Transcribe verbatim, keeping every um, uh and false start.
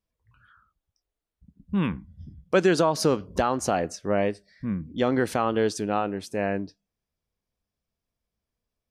Hmm. But there's also downsides, right? Hmm. Younger founders do not understand